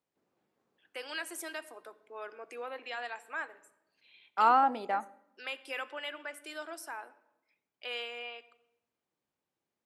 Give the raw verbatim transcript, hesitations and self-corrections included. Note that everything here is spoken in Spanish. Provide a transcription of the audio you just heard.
tengo una sesión de fotos por motivo del Día de las Madres. Ah, entonces, mira. Me quiero poner un vestido rosado, eh,